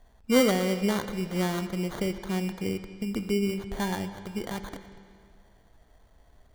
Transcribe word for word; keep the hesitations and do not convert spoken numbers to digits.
Willow is not to be drowned from the safe conflict into dubious ties of the absent.